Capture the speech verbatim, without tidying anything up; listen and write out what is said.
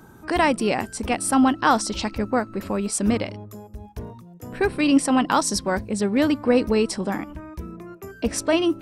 Good idea to get someone else to check your work before you submit it. Proofreading someone else's work is a really great way to learn. Explaining